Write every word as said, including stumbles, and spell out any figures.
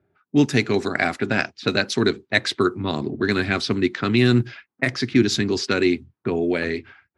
will take over after that. So that sort of expert model. We're going to have somebody come in, execute a single study, go away.